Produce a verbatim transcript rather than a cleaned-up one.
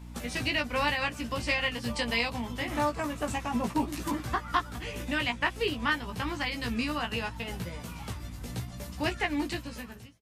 Yo quiero probar a ver si puedo llegar a los ochenta y dos como usted. La otra me está sacando punto. No, la está filmando, porque estamos saliendo en vivo arriba, gente. ¿Cuestan mucho estos ejercicios?